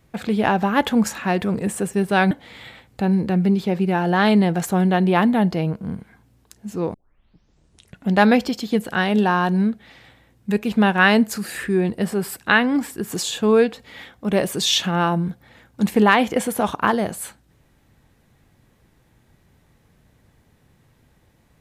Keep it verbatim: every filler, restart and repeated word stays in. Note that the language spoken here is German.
Erwartungshaltung ist, dass wir sagen, dann, dann bin ich ja wieder alleine, was sollen dann die anderen denken? So. Und da möchte ich dich jetzt einladen, wirklich mal reinzufühlen, ist es Angst, ist es Schuld oder ist es Scham? Und vielleicht ist es auch alles.